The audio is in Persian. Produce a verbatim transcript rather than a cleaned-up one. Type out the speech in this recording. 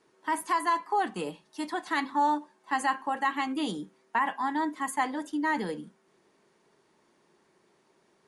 پس تذکر ده که تو تنها تذکر دهنده‌ای، بر آنان تسلطی نداری.